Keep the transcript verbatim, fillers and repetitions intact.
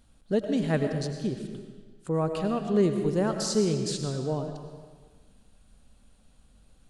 Let me have it as a gift, for I cannot live without seeing Snow White."